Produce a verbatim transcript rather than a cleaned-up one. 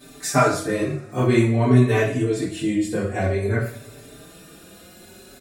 ex-husband of a woman that he was accused of having an affair